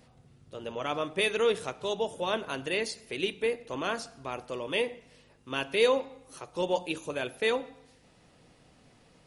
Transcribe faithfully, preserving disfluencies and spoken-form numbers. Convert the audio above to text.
donde moraban Pedro y Jacobo, Juan, Andrés, Felipe, Tomás, Bartolomé, Mateo, Jacobo hijo de Alfeo,